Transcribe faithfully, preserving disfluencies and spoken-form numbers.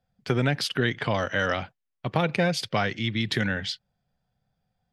to the Next Great Car Era, a podcast by E V Tuners.